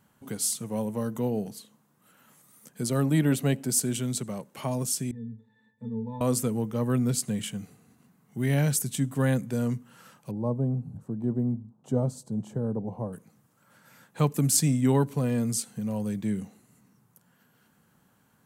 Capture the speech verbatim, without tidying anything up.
focus of all of our goals. As our leaders make decisions about policy and, and the laws that will govern this nation, we ask that you grant them a loving, forgiving, just, and charitable heart. Help them see your plans in all they do.